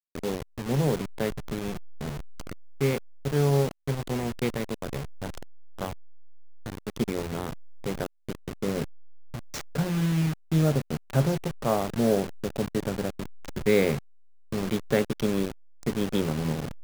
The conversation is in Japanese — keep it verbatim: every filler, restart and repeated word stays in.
けど、ものを立体的に作って、それを手元の携帯とかでやったりとかできるようなデータができて、使いはですね、シャドウとかもコンピュータグラフィックスで立体的に スリーディー のものを